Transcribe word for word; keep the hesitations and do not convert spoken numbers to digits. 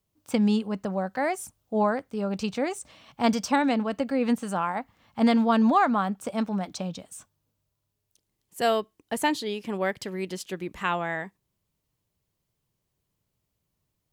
to meet with the workers or the yoga teachers and determine what the grievances are, and then one more month to implement changes. So essentially, you can work to redistribute power